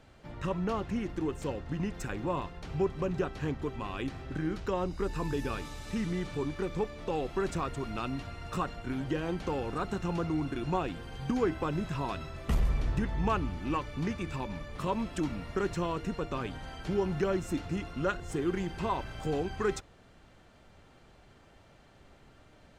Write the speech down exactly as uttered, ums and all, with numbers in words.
ทำหน้าที่ตรวจสอบวินิจฉัยว่าบทบัญญัติแห่งกฎหมายหรือการกระทำใดๆที่มีผลกระทบต่อประชาชนนั้นขัดหรือแย้งต่อรัฐธรรมนูญหรือไม่ด้วยปณิธานยึดมั่นหลักนิติธรรมค้ำจุนประชาธิปไตยห่วงใยสิทธิและเสรีภาพของประชา